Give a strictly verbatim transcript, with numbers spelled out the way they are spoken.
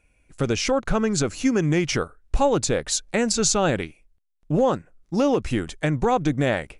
for the shortcomings of human nature, politics, and society. one. Lilliput and Brobdingnag.